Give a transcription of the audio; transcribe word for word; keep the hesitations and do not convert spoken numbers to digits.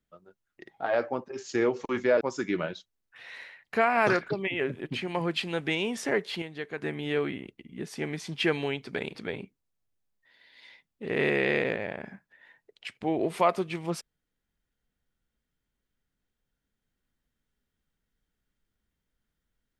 Aí aconteceu, fui ver, consegui mais. Cara, eu também, eu, eu tinha uma rotina bem certinha de academia eu, e, e assim, eu me sentia muito bem, muito bem. É, tipo, o fato de você